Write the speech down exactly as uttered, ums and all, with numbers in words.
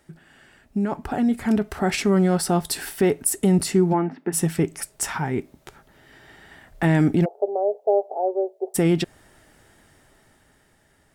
Not put any kind of pressure on yourself to fit into one specific type. Um, you know, for myself, I was the sage.